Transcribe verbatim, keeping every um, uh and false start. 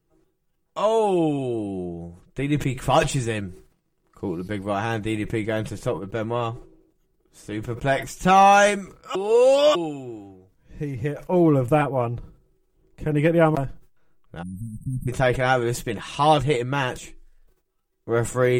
Oh, D D P crunches him. Caught the big right hand. D D P going to the top with Benoit. Superplex time. Oh, he hit all of that one. Can he get the armor? No. Been taken out of this. It's been a hard hitting match. Referee